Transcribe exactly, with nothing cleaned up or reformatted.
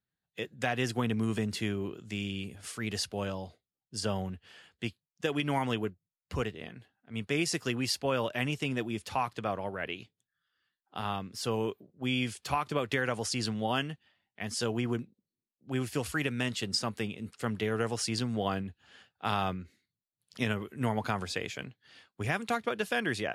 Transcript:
it, that is going to move into the free to spoil zone be, that we normally would put it in. I mean, basically, we spoil anything that we've talked about already. Um, so we've talked about Daredevil season one, and so we would we would feel free to mention something in, from Daredevil season one um, in a normal conversation. We haven't talked about Defenders yet.